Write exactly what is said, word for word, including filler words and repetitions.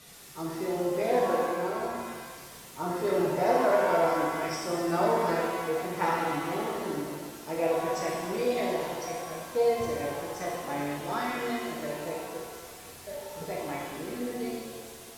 I'm feeling better, you know? I'm feeling better, but I still know that it can happen again. And I got to protect me, I got to protect my kids, I got to protect my environment, I got to protect, protect my community.